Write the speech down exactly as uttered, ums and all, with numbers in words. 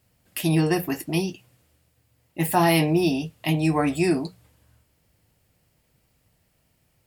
can you live with me? If I am me and you are you,